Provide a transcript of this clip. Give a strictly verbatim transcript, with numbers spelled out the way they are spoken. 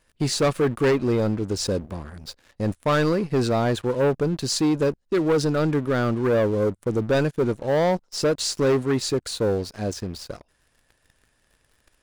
He suffered greatly under the said barns, and finally his eyes were opened to see that there was an underground railroad for the benefit of all such slavery-sick souls as himself.